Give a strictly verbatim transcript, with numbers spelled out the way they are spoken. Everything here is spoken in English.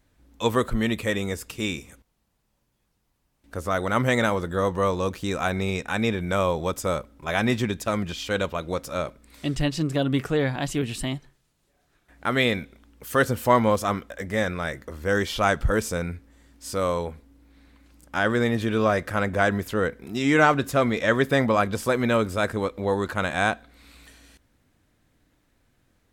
over communicating is key. Cause like when I'm hanging out with a girl, bro, low key, I need I need to know what's up. Like I need you to tell me just straight up like what's up. Intention's got to be clear. I see what you're saying. I mean, first and foremost, I'm again like a very shy person, so I really need you to like kind of guide me through it. You don't have to tell me everything, but like just let me know exactly what where we're kind of at.